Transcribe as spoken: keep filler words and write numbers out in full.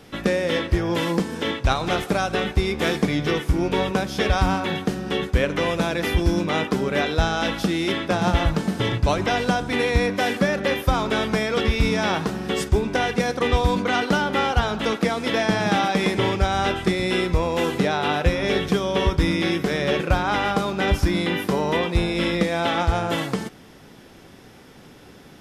Più da una strada antica il grigio fumo nascerà per donare sfumature alla città. Poi dalla pineta il verde fa una melodia, spunta dietro un'ombra l'amaranto che ha un'idea. In un attimo Viareggio diverrà una sinfonia.